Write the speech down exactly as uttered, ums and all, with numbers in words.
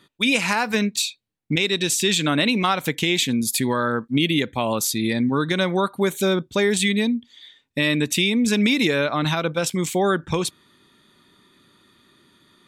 we haven't made a decision on any modifications to our media policy, and we're going to work with the players union and the teams and media on how to best move forward post